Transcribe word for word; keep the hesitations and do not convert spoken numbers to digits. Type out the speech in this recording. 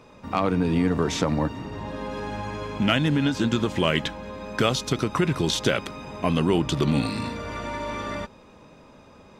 out into the universe somewhere. ninety minutes into the flight, Gus took a critical step on the road to the moon.